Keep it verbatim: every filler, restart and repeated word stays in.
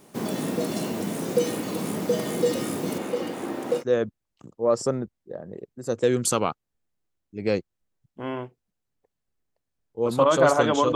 هتلعب. هو اصلا يعني لسه هتلعب يوم سبعة اللي جاي. امم. هو بس الماتش أقولك على اصلا حاجة ان شاء برضه.